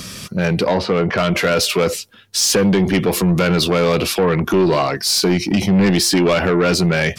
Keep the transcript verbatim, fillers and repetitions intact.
and also in contrast with sending people from Venezuela to foreign gulags. So you, you can maybe see why her resume